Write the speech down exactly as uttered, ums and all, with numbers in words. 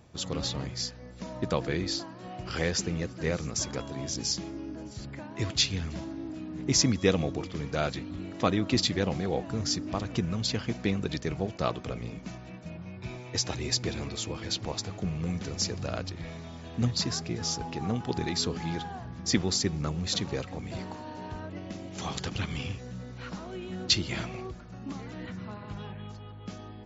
os corações e talvez restem eternas cicatrizes. Eu te amo, e se me der uma oportunidade, farei o que estiver ao meu alcance para que não se arrependa de ter voltado para mim. Estarei esperando a sua resposta com muita ansiedade. Não se esqueça que não poderei sorrir se você não estiver comigo. Volta para mim. Te amo.